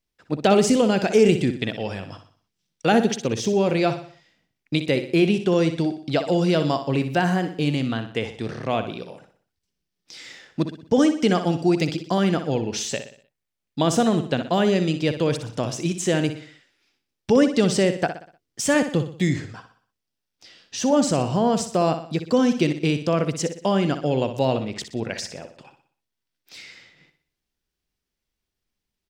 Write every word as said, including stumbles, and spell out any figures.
Mutta tämä oli silloin aika erityyppinen ohjelma. Lähetykset oli suoria, niitä ei editoitu ja ohjelma oli vähän enemmän tehty radioon. Mutta pointtina on kuitenkin aina ollut se, mä oon sanonut tämän aiemminkin ja toistan taas itseäni, pointti on se, että sä et ole tyhmä. Sua saa haastaa ja kaiken ei tarvitse aina olla valmiiksi pureskeltua.